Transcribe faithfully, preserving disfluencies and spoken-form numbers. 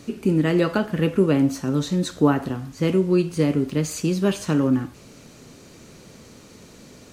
Tindrà lloc al carrer Provença, dos-cents quatre, zero vuit zero tres sis, Barcelona.